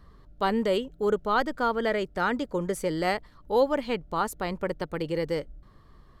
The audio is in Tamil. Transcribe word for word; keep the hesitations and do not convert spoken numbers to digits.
பந்தை ஒரு பாதுகாவலரைத் தாண்டி கொண்டு செல்ல ஓவர்ஹெட் பாஸ் பயன்படுத்தப்படுகிறது.